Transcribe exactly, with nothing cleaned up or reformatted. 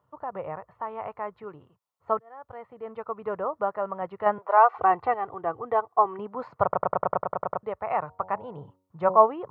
K B R, saya Eka Juli. Saudara Presiden Joko Widodo bakal mengajukan draft rancangan undang-undang Omnibus per D P R pekan ini. Jokowi